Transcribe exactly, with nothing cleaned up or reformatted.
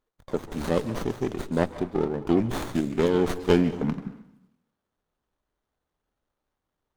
Das Privatinteresse des Magdeburger Doms fiel darauf völlig.